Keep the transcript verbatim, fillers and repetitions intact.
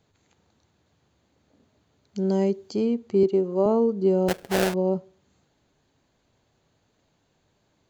найти перевал дятлова